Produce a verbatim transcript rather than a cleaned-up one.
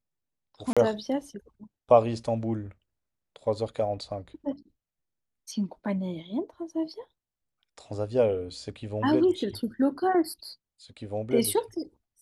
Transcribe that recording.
Pour faire Transavia, c'est quoi? Paris-Istanbul, trois heures quarante-cinq. C'est une compagnie aérienne, Transavia? Transavia, euh, ceux qui vont au Ah bled oui, c'est le aussi. truc low cost. Ceux qui vont au T'es bled sûr aussi. que c'est